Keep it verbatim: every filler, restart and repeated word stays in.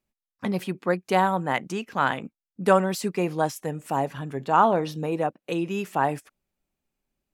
And if you break down that decline, donors who gave less than five hundred dollars made up eighty-five